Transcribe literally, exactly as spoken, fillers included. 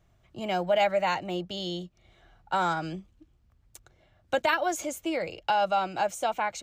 you know, whatever that may be. Um, but that was his theory of, um, of self